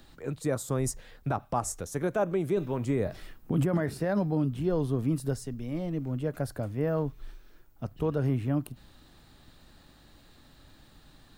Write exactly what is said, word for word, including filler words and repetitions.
e ações da pasta. Secretário, bem-vindo, bom dia. Bom dia, Marcelo, bom dia aos ouvintes da C B N, bom dia, Cascavel, a toda a região que